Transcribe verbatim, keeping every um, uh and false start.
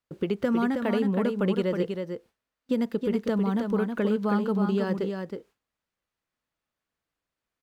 பிடித்தமான கடை மூடப்படுகிறது. எனக்கு பிடித்தமான பொருட்களை வாங்க முடியாது.